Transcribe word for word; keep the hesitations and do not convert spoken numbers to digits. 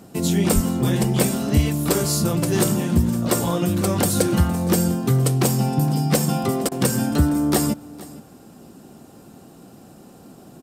Dream when you leave for something new, I wanna come to.